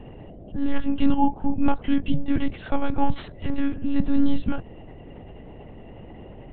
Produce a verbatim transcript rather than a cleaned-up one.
Les Rengenroku marquent le pic de l'extravagance et de l'hédonisme.